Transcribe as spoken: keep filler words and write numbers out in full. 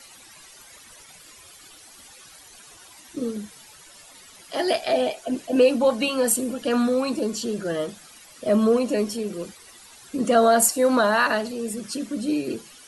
Hum. Ela é, é, é meio bobinho, assim, porque é muito antigo, né? É muito antigo. Então, as filmagens, o tipo de,